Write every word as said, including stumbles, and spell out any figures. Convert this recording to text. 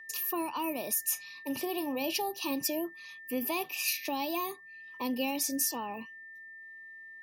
for artists, including Rachel Cantu, Vivek Shraya, and Garrison Starr.